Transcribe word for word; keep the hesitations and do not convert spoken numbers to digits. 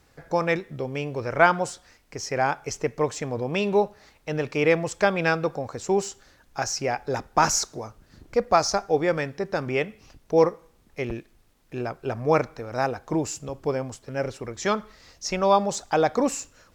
con el Domingo de Ramos, que será este próximo domingo, en el que iremos caminando con Jesús hacia la Pascua, que pasa obviamente también por el, la, la muerte, ¿verdad? La cruz. No podemos tener resurrección si no vamos a la cruz.